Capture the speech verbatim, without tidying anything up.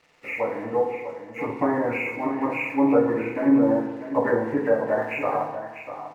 What angle? So the plan is, once, once I get it in there, I'll be able to hit that back stop, back stop.